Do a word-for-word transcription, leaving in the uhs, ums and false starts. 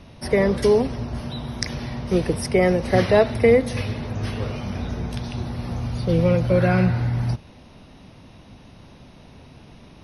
Scan tool. You could scan the tread depth gauge. So you want to go down